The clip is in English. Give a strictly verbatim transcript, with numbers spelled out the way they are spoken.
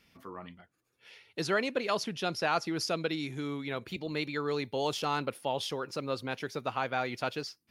for running back. Is there anybody else who jumps out to you as somebody who, you know, people maybe are really bullish on, but falls short in some of those metrics of the high value touches?